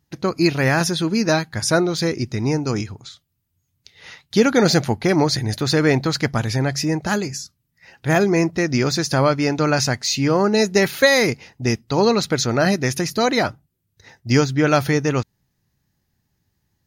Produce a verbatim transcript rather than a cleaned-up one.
y rehace su vida casándose y teniendo hijos. Quiero que nos enfoquemos en estos eventos que parecen accidentales. Realmente Dios estaba viendo las acciones de fe de todos los personajes de esta historia. Dios vio la fe de los